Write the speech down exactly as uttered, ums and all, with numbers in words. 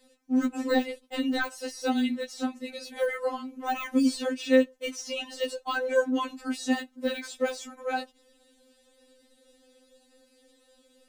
Regret it, and that's a sign that something is very wrong. When I research it, it seems it's under one percent that express regret.